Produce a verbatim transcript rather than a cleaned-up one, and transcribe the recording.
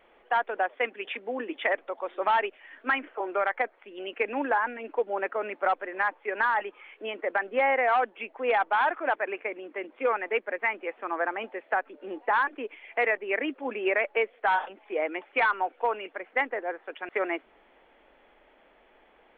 da semplici bulli, certo kosovari, ma in fondo ragazzini che nulla hanno in comune con i propri nazionali, niente bandiere. Oggi qui a Barcola, per che l'intenzione dei presenti, e sono veramente stati in tanti, era di ripulire e stare insieme. Siamo con il presidente dell'associazione